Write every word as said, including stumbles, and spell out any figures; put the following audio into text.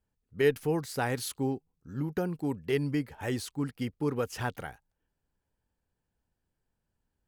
बेडफोर्डसायर्सको लुटनको Denbigh high स्कुलकी पूर्व छात्रा।